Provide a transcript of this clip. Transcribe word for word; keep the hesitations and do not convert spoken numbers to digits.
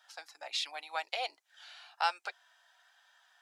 information when you went in. Um, but